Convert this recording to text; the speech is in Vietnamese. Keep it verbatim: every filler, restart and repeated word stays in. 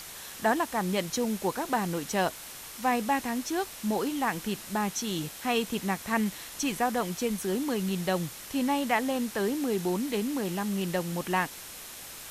Đó là cảm nhận chung của các bà nội trợ. Vài ba tháng trước, mỗi lạng thịt ba chỉ hay thịt nạc thăn chỉ dao động trên dưới mười nghìn đồng, thì nay đã lên tới mười bốn đến mười lăm nghìn đồng một lạng.